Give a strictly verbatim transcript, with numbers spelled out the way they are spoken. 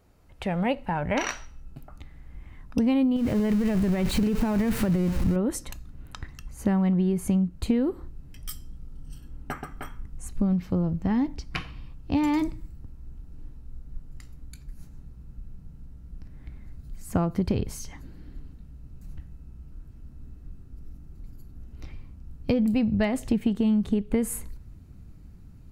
turmeric powder. We're going to need a little bit of the red chili powder for the roast. So I'm going to be using two spoonful of that, and salt to taste. It'd be best if you can keep this